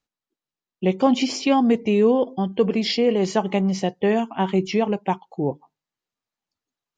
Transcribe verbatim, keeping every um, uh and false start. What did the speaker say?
Les conditions météo ont obligé les organisateurs à réduire le parcours.